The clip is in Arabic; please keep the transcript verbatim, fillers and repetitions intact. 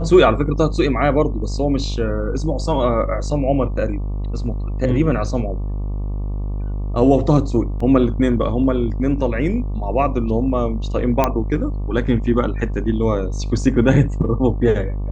دسوقي على فكره، طه دسوقي معايا برضه، بس هو مش آه، اسمه عصام آه، عصام عمر تقريبا. اسمه مم. تقريبا عصام عمر. هو وطه دسوقي هما الاثنين بقى، هما الاثنين طالعين مع بعض اللي هما مش طايقين بعض وكده، ولكن في بقى الحته دي اللي هو سيكو سيكو ده هيتصرفوا فيها يعني.